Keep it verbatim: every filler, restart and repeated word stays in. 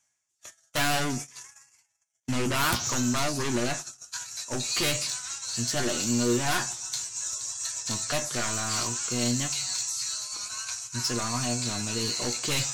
Chơi người đó cùng với quỷ lửa. Ok, mình sẽ luyện người đó một cách gọi là ok nhất. Mình sẽ bảo em rồi mày đi. Ok.